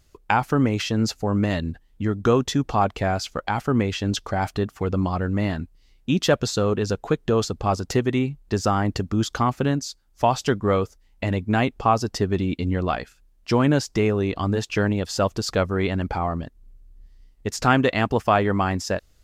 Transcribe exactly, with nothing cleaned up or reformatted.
Affirmations for Men, your go-to podcast for affirmations crafted for the modern man. Each episode is a quick dose of positivity designed to boost confidence, foster growth, and ignite positivity in your life. Join us daily on this journey of self-discovery and empowerment. It's time to amplify your mindset.